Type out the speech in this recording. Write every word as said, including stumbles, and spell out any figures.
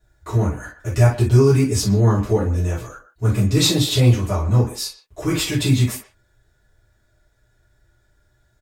Corner, adaptability is more important than ever. When conditions change without notice, quick strategic